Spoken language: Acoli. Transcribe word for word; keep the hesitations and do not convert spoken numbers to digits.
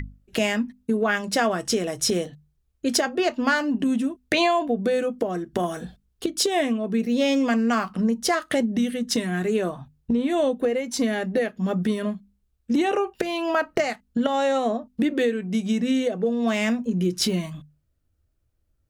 keken i wang cawa acel acel. I cabit man ducu pinyo obedo pol pol ki ceng obiro ryeny manok ni cakke diki ceng aryo niyo kwede ceng adek mabino. Lyeto piny matek loyo bibedo digiri abongwen i dye ceng.